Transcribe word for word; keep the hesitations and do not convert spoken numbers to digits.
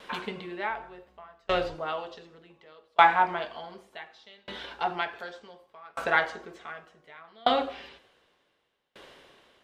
You can do that with Fonto as well, which is really dope. So I have my own section of my personal fonts that I took the time to download.